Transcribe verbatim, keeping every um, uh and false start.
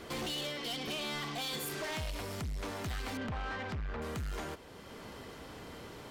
Irgendher ist weg.